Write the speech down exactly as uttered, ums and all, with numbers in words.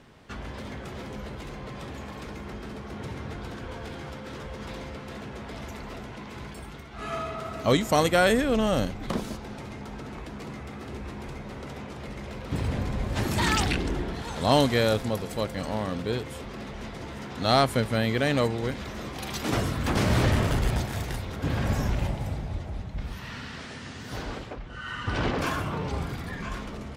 Oh, you finally got healed, huh? Long ass motherfucking arm, bitch. Nah, Fin Fang, it ain't over with.